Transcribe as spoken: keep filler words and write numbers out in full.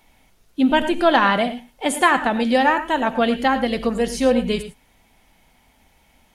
In particolare, è stata migliorata la qualità delle conversioni dei